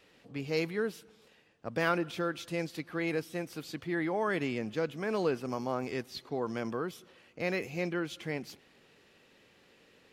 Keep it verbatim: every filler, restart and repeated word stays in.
behaviors. A bounded church tends to create a sense of superiority and judgmentalism among its core members, and it hinders trans.